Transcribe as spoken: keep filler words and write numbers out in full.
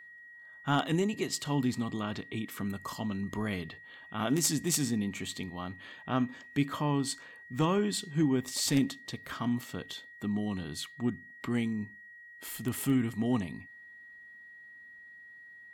Uh, and then he gets told he's not allowed to eat from the common bread. Uh, and this is this is an interesting one, um, because those who were sent to comfort the mourners would bring f- the food of mourning.